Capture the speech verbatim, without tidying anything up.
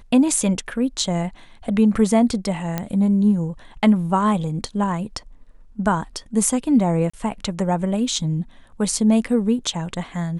innocent creature had been presented to her in a new and violent light. But the secondary effect of the revelation was to make her reach out a hand